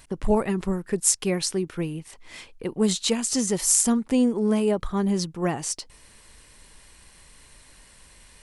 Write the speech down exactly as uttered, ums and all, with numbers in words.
The poor emperor could scarcely breathe. It was just as if something lay upon his breast.